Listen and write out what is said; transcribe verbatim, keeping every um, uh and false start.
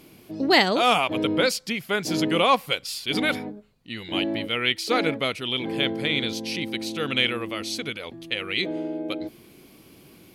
Well... Ah, but the best defense is a good offense, isn't it? You might be very excited about your little campaign as chief exterminator of our citadel, Carrie, but...